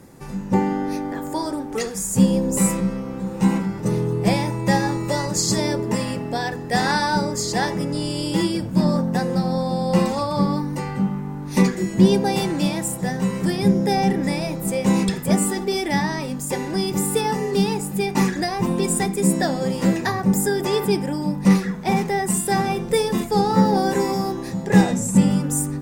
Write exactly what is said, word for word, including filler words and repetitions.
На форум про Sims. Это волшебный портал, шагни, вот оно. Любимое место в интернете, где собираемся мы все вместе написать историю, обсудить игру.